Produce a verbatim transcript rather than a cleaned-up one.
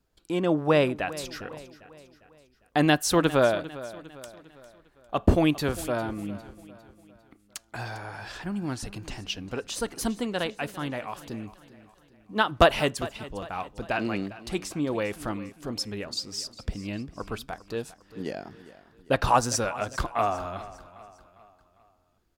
In a way, that's true. And that's sort of a a point of, um, uh, I don't even want to say contention, but it's just like something that I, I find I often, not butt heads with people about, but that mm. like takes me away from, from somebody else's opinion or perspective. Yeah. That causes a, a, a